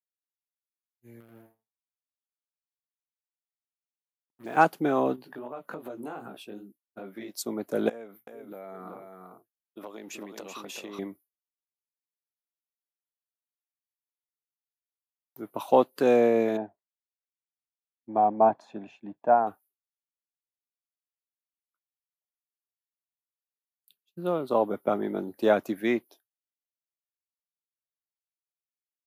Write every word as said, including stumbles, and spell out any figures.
מעט מאוד, כלומר רק כוונה של להביא תשומת הלב לדברים שמתרחשים. ופחות uh, מאמץ של שליטה. שזו זו הרבה פעמים הנטייה הטבעית.